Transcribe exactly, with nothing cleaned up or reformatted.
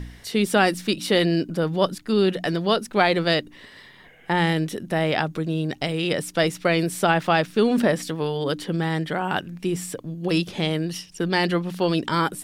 to science fiction, the what's good and the what's great of it. And they are bringing a, a Space Brains Sci-Fi Film Festival to Mandurah this weekend. So the Mandurah Performing Arts